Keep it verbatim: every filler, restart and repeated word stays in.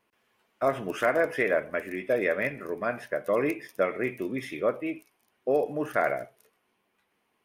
Els mossàrabs eren majoritàriament romans catòlics del ritu visigòtic o mossàrab.